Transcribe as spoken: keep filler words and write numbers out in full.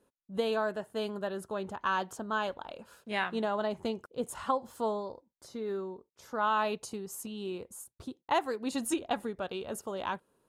they are the thing that is going to add to my life. Yeah. You know, and I think it's helpful to try to see every, we should see everybody as fully act.